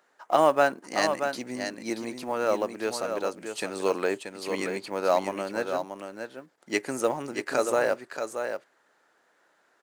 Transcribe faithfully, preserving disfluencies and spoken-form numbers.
Ama ben yani Ama ben iki bin yirmi iki yani model alabiliyorsan biraz bütçeni zorlayıp iki bin yirmi iki model almanı öneririm. Almanı öneririm. Yakın zamanda bir kaza yap. Bir kaza yap.